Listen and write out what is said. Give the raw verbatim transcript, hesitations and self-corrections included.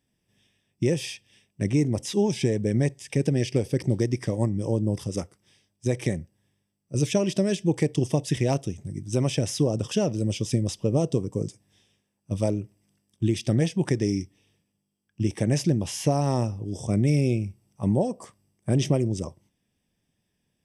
יש, נגיד, מצאו שבאמת קטמין יש לו אפקט נוגד דיכאון מאוד מאוד חזק. זה כן. אז אפשר להשתמש בו כתרופה פסיכיאטרית, נגיד. זה מה שעשו עד עכשיו, זה מה שעושים עם הספרבטו וכל זה. אבל להשתמש בו כדי להיכנס למסע רוחני עמוק, היה נשמע לי מוזר.